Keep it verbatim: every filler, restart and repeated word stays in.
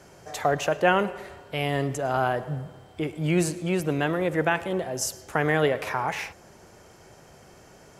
hard shutdown and uh, it use, use the memory of your backend as primarily a cache.